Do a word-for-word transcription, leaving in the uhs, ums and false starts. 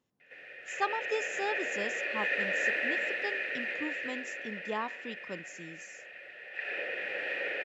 Some of these services have been significant improvements in their frequencies.